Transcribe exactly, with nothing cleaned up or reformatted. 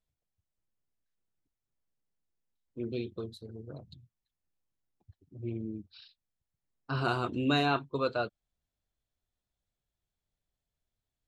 बिल्कुल सही बात है। हम्म। हाँ हाँ, मैं आपको बता